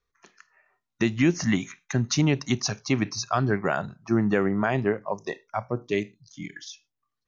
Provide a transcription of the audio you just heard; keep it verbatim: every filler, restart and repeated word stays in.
The Youth League continued its activities underground during the remainder of the apartheid years.